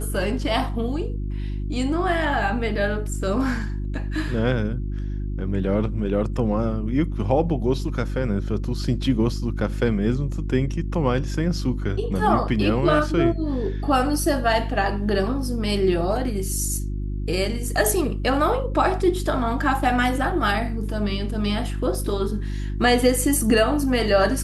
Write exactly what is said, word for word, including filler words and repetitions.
maçante, é ruim e não é a melhor opção. É, é melhor, melhor tomar. E rouba o gosto do café, né? Pra tu sentir gosto do café mesmo, tu tem que tomar ele sem açúcar. Então, na minha opinião, quando, é isso aí. Quando você vai pra grãos melhores, eles. Assim, eu não importo de tomar um café mais amargo também, eu também acho gostoso. Mas esses grãos melhores